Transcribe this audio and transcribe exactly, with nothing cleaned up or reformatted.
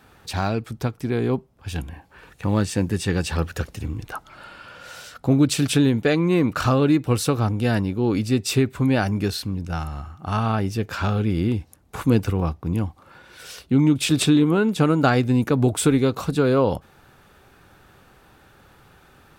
잘 부탁드려요 하셨네요. 경화 씨한테 제가 잘 부탁드립니다. 공구칠칠 님, 뺑님, 가을이 벌써 간 게 아니고 이제 제 품에 안겼습니다. 아, 이제 가을이 품에 들어왔군요. 육육칠칠 님은 저는 나이 드니까 목소리가 커져요.